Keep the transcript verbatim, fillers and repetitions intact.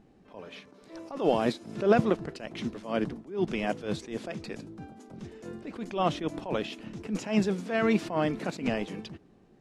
polish. Otherwise, the level of protection provided will be adversely affected. Liquid Glass Shield polish contains a very fine cutting agent